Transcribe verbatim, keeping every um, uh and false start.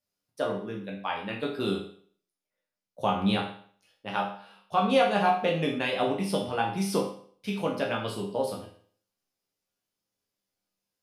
จะหลงลืมกันไปนั่นก็คือความเงียบนะครับความเงียบนะครับเป็นหนึ่งในอาวุธที่ทรงพลังที่สุดที่คนจะนำมาสู่โต๊ะสนุก